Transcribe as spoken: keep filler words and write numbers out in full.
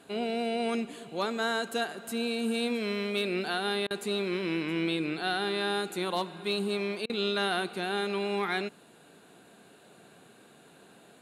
وما تأتيهم من آية من آيات ربهم إلا كانوا عنها